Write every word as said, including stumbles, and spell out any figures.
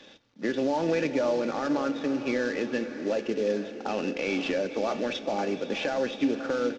There's a long way to go, and our monsoon here isn't like it is out in Asia. It's a lot more spotty, but the showers do occur